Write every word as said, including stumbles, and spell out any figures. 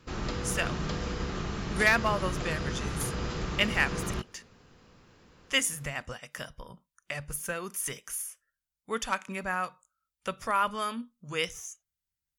So, grab all those beverages and have a seat. This is That Black Couple, episode six. We're talking about the problem with